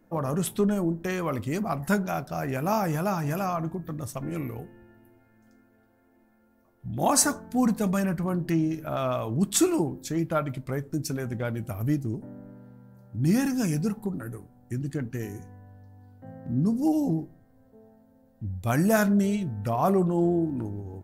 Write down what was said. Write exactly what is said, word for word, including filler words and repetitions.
వాడు అరుస్తూనే ఉంటే వాళ్ళకి ఏం అర్థం కాక ఎలా ఎలా ఎలా అనుకుంటున్న సమయంలో మోసపూరితమైనటువంటి ఉచ్చులు చేయటానికి ప్రయత్నించలేదు. కానీ దావీదు నేరుగా ఎదుర్కొన్నాడు. ఎందుకంటే నువ్వు బళ్ళాన్ని డాలును నువ్వు